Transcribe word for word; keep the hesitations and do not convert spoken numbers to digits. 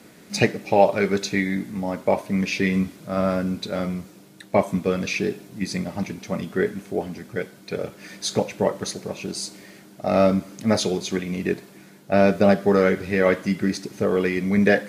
take the part over to my buffing machine and um, buff and burnish it using one hundred twenty grit and four hundred grit uh, Scotch-Brite bristle brushes, um, and that's all that's really needed. Uh, then I brought it over here, I degreased it thoroughly in Windex,